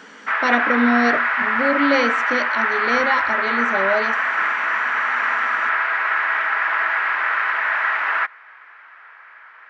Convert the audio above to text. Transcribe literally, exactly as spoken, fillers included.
Para promover burlesque, Aguilera ha realizado varias